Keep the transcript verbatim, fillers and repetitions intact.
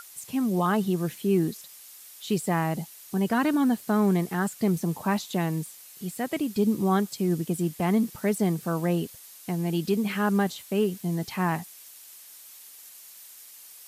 ask him why he refused. She said, when I got him on the phone and asked him some questions, he said that he didn't want to because he'd been in prison for rape and that he didn't have much faith in the test.